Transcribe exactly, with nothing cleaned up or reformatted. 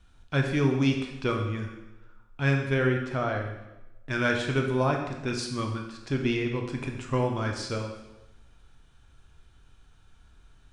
I feel weak, Donya. I am very tired, and I should have liked at this moment to be able to control myself.